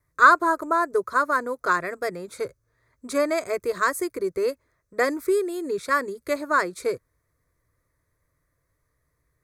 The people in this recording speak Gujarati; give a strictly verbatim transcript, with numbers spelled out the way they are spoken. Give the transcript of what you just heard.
આ ભાગમાં દુખાવાનું કારણ બને છે, જેને ઐતિહાસિક રીતે ડનફીની નિશાની કહેવાય છે.